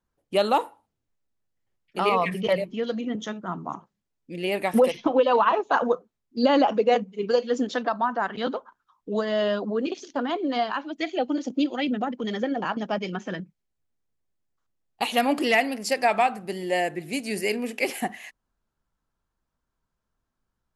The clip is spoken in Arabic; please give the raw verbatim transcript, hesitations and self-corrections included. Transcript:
يلا اللي اه يرجع في بجد، كلامه، يلا بينا نشجع بعض. اللي يرجع في و- كلامه. ولو عارفه و... لا لا بجد بجد لازم نشجع بعض على الرياضه. و... ونفسي كمان عارفه، بس احنا لو كنا ساكنين قريب من بعض كنا نزلنا لعبنا بادل مثلا. احنا ممكن لعلمك نشجع بعض بال... بالفيديوز، ايه المشكلة؟